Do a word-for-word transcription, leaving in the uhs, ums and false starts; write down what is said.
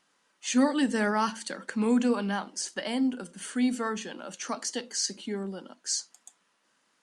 Shortly thereafter, Comodo announced the end of the free version of Truckstick Secure Linux.